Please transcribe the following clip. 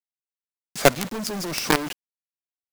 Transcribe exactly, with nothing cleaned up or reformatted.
Vergib uns unsere Schuld